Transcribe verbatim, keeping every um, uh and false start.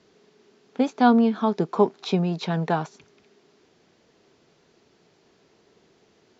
please tell me how to cook Chimichangas